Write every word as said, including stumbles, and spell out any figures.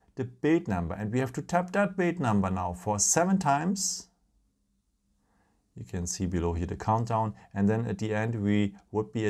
the bait number, and we have to tap that bait number now for seven times. You can see below here the countdown, and then at the end we would be